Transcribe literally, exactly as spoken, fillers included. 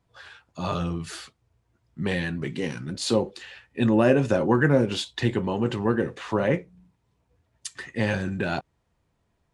of man began. And so in light of that, we're going to just take a moment and we're going to pray. And uh,